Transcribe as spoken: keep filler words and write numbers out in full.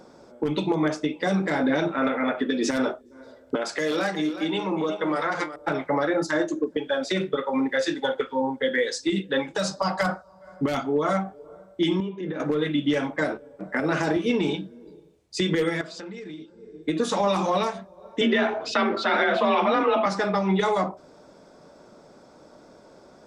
untuk memastikan keadaan anak-anak kita di sana. Nah, sekali lagi, ini membuat kemarahan. Kemarin saya cukup intensif berkomunikasi dengan Ketua Umum P B S I, dan kita sepakat bahwa ini tidak boleh didiamkan. Karena hari ini, si B W F sendiri itu seolah-olah tidak, seolah-olah melepaskan tanggung jawab.